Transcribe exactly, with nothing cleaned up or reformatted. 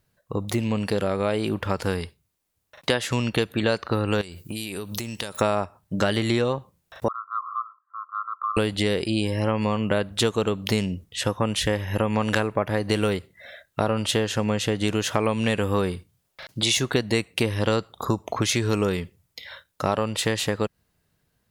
অবদিন মনকে রাগাই উঠাত হয়। ইটা শুনকে পিলাত কহলই, ই অবদিন টাকা গালিলিও যে ই হেরমন রাজ্যকর অবদিন। সখন সে হেরমন গাল পাঠাই দিলই, কারণ সে সময় সে জেরুসালেমের হই। যিশুকে দেখকে হেরদ খুব খুশি হলই, কারণ সে